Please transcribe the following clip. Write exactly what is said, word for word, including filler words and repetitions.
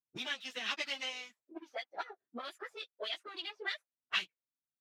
にまんきゅうせんはっぴゃくえんです。もう少しお安くお願いします。はい。